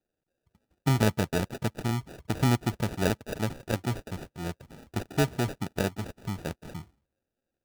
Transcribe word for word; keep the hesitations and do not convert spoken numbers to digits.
Im Wettbewerbsprogramm befindet sich das Werk eines Erdrüstungsskeletts des vierfürsten Erdrüst zum Setzen.